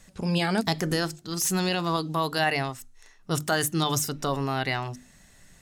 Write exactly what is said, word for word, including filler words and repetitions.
промяна. А къде се намира в България в, в тази нова световна реалност?